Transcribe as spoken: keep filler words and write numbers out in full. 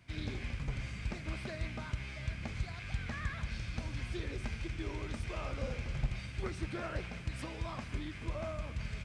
Cities, community smiling, racial granny, it's all our people.